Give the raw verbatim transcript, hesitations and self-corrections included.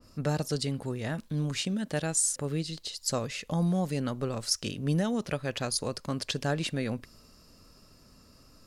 Bardzo dziękuję. Musimy teraz powiedzieć coś o mowie noblowskiej. Minęło trochę czasu, odkąd czytaliśmy ją